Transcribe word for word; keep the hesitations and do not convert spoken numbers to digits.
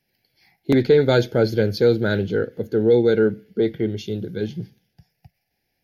He became vice president and sales manager of the Rohlweder bakery machine division.